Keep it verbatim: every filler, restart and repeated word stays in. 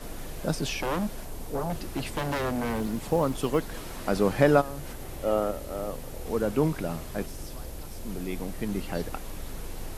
Das ist schön und ich finde ein Vor und Zurück, also heller äh, oder dunkler als Zwei-Tasten-Belegung finde ich halt